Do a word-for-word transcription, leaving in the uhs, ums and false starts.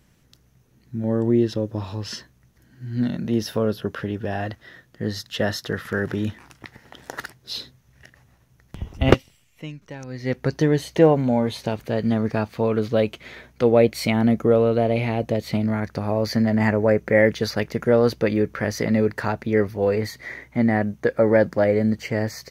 More weasel balls. These photos were pretty bad. There's Jester Furby. And I think that was it, but there was still more stuff that never got photos, like the white Santa gorilla that I had, that's saying Rock the Halls, and then I had a white bear just like the gorillas, but you would press it and it would copy your voice and add a red light in the chest.